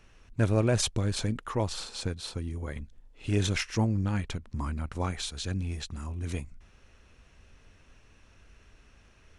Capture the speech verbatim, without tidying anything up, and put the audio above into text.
Nevertheless, by Saint Cross, said Sir Uwaine, he is a strong knight at mine advice as any is now living.